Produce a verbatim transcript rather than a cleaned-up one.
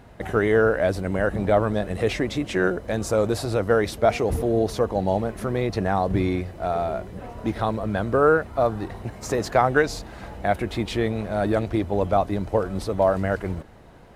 A career as an American government and history teacher, and so this is a very special full circle moment for me to now be uh, become a member of the United States Congress after teaching uh, young people about the importance of our American